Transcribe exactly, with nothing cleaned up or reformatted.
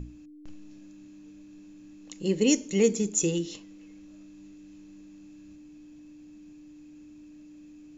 Иврит для детей.